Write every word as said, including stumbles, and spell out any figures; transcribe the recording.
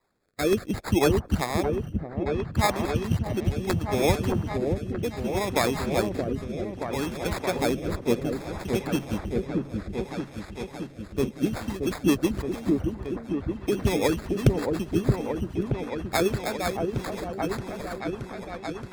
Als ich zu euch kam, kam ich nicht mit hohen Worten und hoher Weisheit, euch das Geheimnis Gottes zu verkündigen. Denn ich ist mir wichtig, unter euch nicht zu wissen, als allein